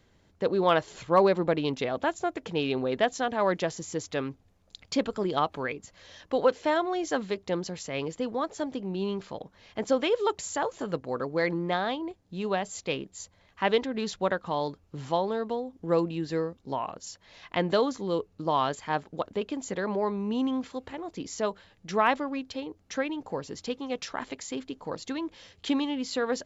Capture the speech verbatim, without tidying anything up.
that we want to throw everybody in jail. That's not the Canadian way. That's not how our justice system typically operates. But what families of victims are saying is they want something meaningful. And so they've looked south of the border, where nine U S states have introduced what are called vulnerable road user laws. And those lo- laws have what they consider more meaningful penalties. So driver retain- training courses, taking a traffic safety course, doing community service